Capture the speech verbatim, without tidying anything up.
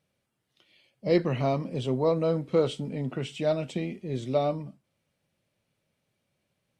Abraham is a well known person in Christianity, Islam,